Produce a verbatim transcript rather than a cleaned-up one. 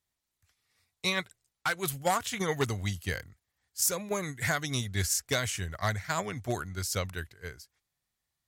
And I was watching over the weekend someone having a discussion on how important this subject is.